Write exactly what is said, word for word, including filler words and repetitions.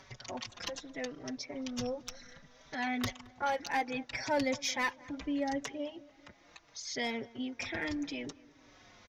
off because I don't want it anymore. And I've added colour chat for V I P, so you can do